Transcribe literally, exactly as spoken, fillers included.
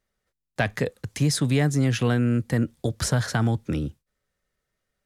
tak tie sú viac než len ten obsah samotný.